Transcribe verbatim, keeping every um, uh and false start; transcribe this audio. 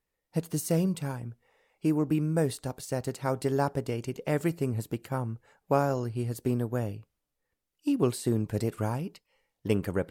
At the same time, he will be most upset at how dilapidated everything has become while he has been away. He will soon put it right, Linka replied.